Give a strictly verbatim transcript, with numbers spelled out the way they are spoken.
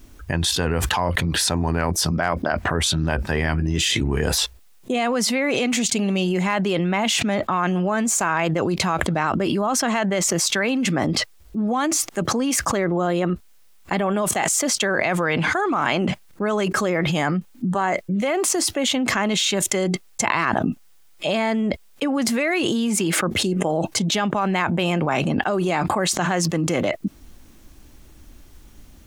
instead of talking to someone else about that person that they have an issue with. Yeah, it was very interesting to me. You had the enmeshment on one side that we talked about, but you also had this estrangement. Once the police cleared William, I don't know if that sister ever in her mind really cleared him, but then suspicion kind of shifted to Adam. And it was very easy for people to jump on that bandwagon. Oh, yeah, of course, the husband did it.